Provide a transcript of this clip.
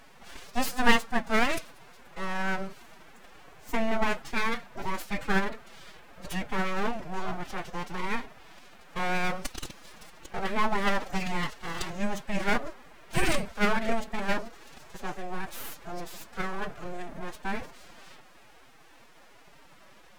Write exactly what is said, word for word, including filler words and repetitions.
This is a nice prepared um, silhouette here, the most prepared, the Duke Royale, we'll refer to that later. Um, over here we have the uh, U S B hub, our U S B hub, if nothing works, and this is powered on the U S B.